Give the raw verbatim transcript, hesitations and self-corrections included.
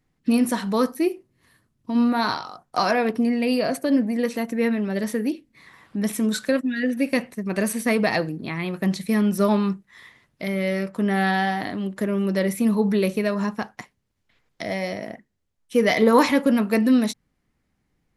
اتنين صحباتي، هما اقرب اتنين ليا اصلا، ودي اللي طلعت بيها من المدرسه دي. بس المشكله في المدرسه دي كانت مدرسه سايبه قوي، يعني ما كانش فيها نظام. آه كنا كانوا المدرسين هبل كده وهفق. آه كده اللي هو احنا كنا بجد مش